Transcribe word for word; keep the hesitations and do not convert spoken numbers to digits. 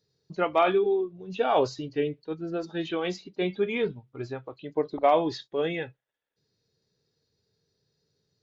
um trabalho mundial, assim, tem todas as regiões que tem turismo. Por exemplo, aqui em Portugal, Espanha,